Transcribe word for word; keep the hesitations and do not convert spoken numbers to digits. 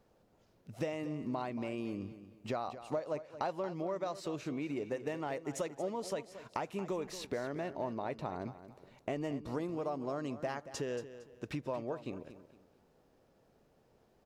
than my main jobs, right? Like, I've learned more about social media that then I, it's like almost like I can go experiment on my time and then bring what I'm learning back to the people I'm working with.